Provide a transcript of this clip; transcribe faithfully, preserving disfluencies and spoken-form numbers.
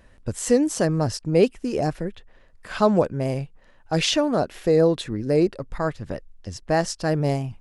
But since I must make the effort, come what may, I shall not fail to relate a part of it as best I may.